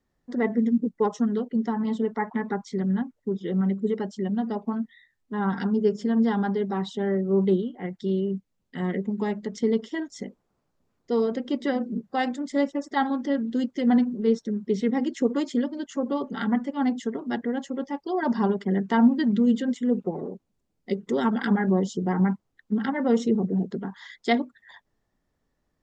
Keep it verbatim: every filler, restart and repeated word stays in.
তো ব্যাডমিন্টন খুব পছন্দ, কিন্তু আমি আসলে পার্টনার পাচ্ছিলাম না, খুঁজে মানে খুঁজে পাচ্ছিলাম না তখন। আহ, আমি দেখছিলাম যে আমাদের বাসার রোডেই আর কি আহ, এরকম কয়েকটা ছেলে খেলছে। তো তো কিছু কয়েকজন ছেলে খেলছে, তার মধ্যে দুই তি- মানে বেশ- বেশিরভাগই ছোটই ছিল, কিন্তু ছোট আমার থেকে অনেক ছোট, বাট ওরা ছোট থাকলেও ওরা ভালো খেলে। তার মধ্যে দুইজন ছিল বড়, একটু আম- আমার বয়সী বা আমার আমার বয়সী হবে হয়তো বা। যাই হোক,